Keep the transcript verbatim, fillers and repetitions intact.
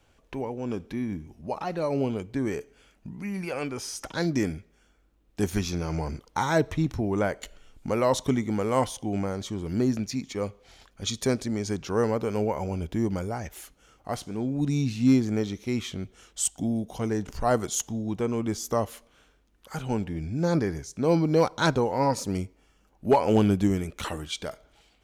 do I want to do? Why do I want to do it? Really understanding the vision I'm on. I had people like my last colleague in my last school, man, she was an amazing teacher. And she turned to me and said, Jerome, I don't know what I want to do with my life. I spent all these years in education, school, college, private school, done all this stuff. I don't want to do none of this. No, no adult asked me what I want to do and encourage that.